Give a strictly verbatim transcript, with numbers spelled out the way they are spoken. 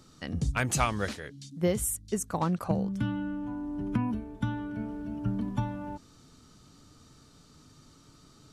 I'm Tom Rickert. This is Gone Cold.